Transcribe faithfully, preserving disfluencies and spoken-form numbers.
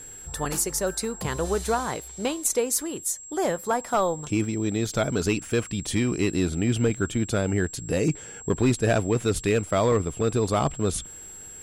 twenty-six oh two Candlewood Drive, Mainstay Suites. Live like home. K V O E News Time is eight fifty-two. It is Newsmaker two time here today. We're pleased to have with us Dan Fowler of the Flint Hills Optimist.